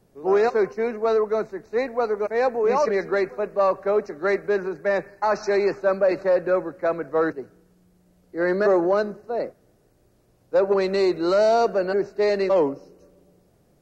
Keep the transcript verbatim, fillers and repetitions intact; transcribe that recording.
We also choose whether we're going to succeed, whether we're going to fail, but we also be a great football coach, a great businessman. I'll show you somebody's had to overcome adversity. You remember one thing, that we need love and understanding most